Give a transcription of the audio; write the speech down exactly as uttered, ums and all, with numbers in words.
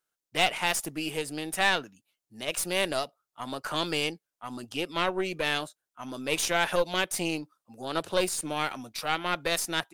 That has to be his mentality. Next man up. I'm going to come in. I'm going to get my rebounds. I'm going to make sure I help my team. I'm going to play smart. I'm going to try my best not to